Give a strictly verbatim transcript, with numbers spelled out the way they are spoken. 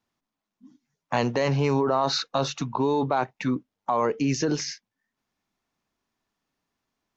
And then he would ask us to go back to our easels.